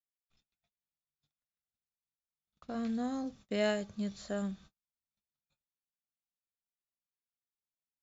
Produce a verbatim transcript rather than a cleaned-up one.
канал пятница